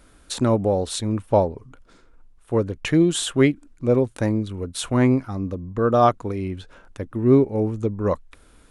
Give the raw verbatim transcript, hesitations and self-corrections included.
Snowball soon followed, for the two sweet little things would swing on the burdock leaves that grew over the brook,